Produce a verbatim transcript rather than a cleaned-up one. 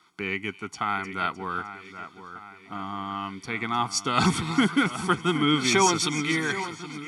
big at the time that were um, taking off stuff for the movie. Showing some gear.